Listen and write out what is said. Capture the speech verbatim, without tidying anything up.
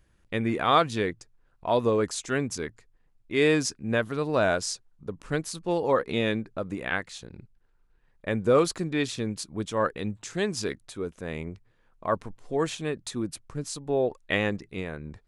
And the object, although extrinsic, is nevertheless the principle or end of the action. And those conditions which are intrinsic to a thing are proportionate to its principle and end.